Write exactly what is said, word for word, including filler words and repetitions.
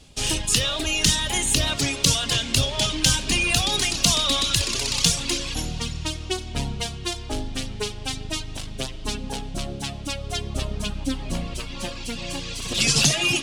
Tell me that it's everyone. I know I'm not the only one. You hate